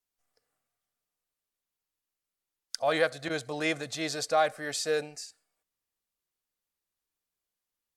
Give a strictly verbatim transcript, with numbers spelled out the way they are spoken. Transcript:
All you have to do is believe that Jesus died for your sins.